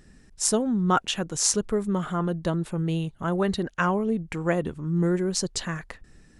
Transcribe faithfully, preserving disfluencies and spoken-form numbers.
So much had the slipper of Muhammad done for me, I went in hourly dread of murderous attack.